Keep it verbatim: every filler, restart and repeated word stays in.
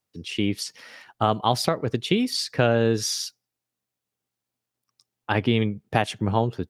and Chiefs. Um, I'll start with the Chiefs because I gave Patrick Mahomes with